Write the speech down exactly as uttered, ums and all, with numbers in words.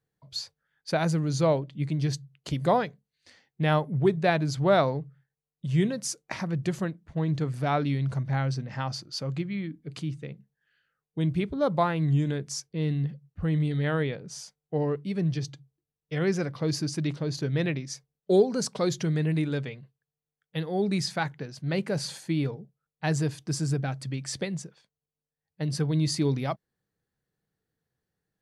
So as a result, you can just keep going. Now, with that as well, units have a different point of value in comparison to houses. So I'll give you a key thing. When people are buying units in premium areas, or even just areas that are close to the city, close to amenities, all this close to amenity living and all these factors make us feel as if this is about to be expensive. And so when you see all the up